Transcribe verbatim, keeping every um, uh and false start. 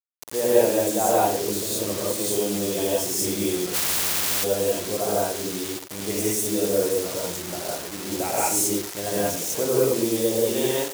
per realizzare quelli che sono proprio i sogni dei ragazzi civili, dovere ricordare di investire, dovere di buttarsi nella vita. Quello che mi viene da dire